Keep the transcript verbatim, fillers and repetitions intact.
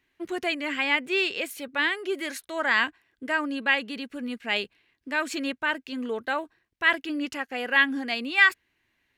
आं फोथायनो हाया दि एसेबां गिदिर स्ट'रआ गावनि बायगिरिफोरनिफ्राय गावसिनि पार्किं ल'टआव पार्किंनि थाखाय रां होनायनि आसा खालामो!